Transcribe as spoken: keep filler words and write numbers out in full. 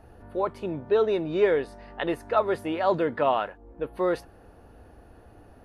fourteen billion years and discovers the Elder God, the first